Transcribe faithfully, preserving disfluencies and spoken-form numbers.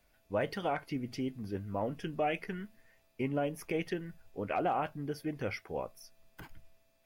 Weitere Aktivitäten sind Mountainbiken, Inlineskaten und alle Arten des Wintersports.